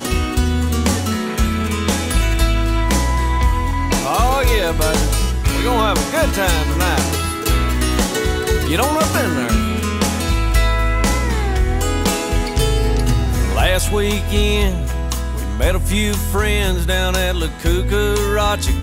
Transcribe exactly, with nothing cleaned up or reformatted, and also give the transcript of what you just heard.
Oh yeah, buddy, we're gonna have a good time tonight. Get on up in there. Last weekend, we met a few friends down at La Cucaracha